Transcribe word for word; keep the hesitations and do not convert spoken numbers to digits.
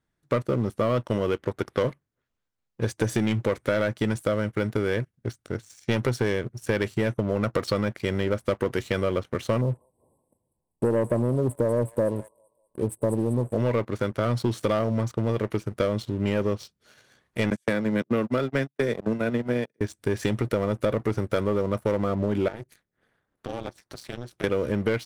parte donde estaba como de protector, este, sin importar a quién estaba enfrente de él, este, siempre se, se erigía como una persona que iba a estar protegiendo a las personas. Pero también me gustaba estar, estar viendo cómo representaban sus traumas, cómo representaban sus miedos en ese anime. Normalmente en un anime este, siempre te van a estar representando de una forma muy light todas las situaciones, pero en Berserk